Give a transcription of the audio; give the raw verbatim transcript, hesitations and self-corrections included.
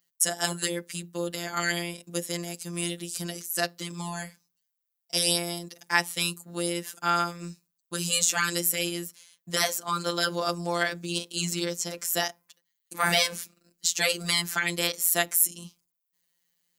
to other people that aren't within that community can accept it more. And I think with um what he's trying to say is that's on the level of more being easier to accept. Right. Men, straight men find that sexy.